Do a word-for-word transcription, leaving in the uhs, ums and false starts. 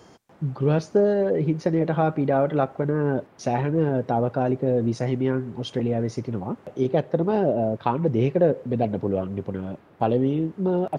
ගෘහස්ත හිංසනයට හා පීඩාවට ලක්වන සෑහන තාවකාලික විසහිමියන් ඔස්ට්‍රේලියාවේ සිටිනවා. ඒක ඇත්තටම කාණ්ඩ දෙකකට බෙදන්න පුළුවන් නිපුණ. පළවෙනිම